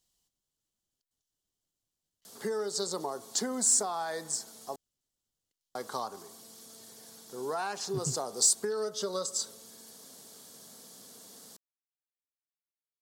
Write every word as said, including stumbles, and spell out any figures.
Empiricism are two sides of the dichotomy. The rationalists are the spiritualists.